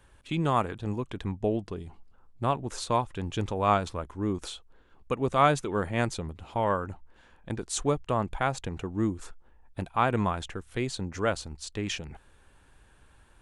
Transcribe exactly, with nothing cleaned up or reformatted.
She nodded and looked at him boldly, not with soft and gentle eyes like Ruth's, but with eyes that were handsome and hard, and that swept on past him to Ruth, and itemized her face and dress and station.